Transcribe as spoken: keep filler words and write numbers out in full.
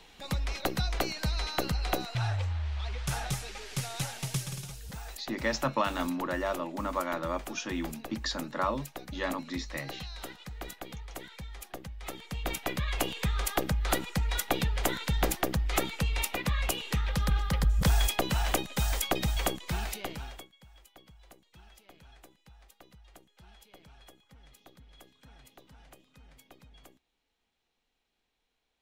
Si aquesta plana emmurallada alguna vegada va posseir un pic central, ja no existeix.